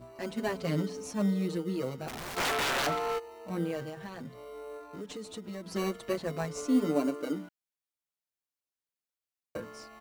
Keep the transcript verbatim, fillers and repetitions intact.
and to that end some use a wheel about or near their hand, which is to be observed better by seeing one of them.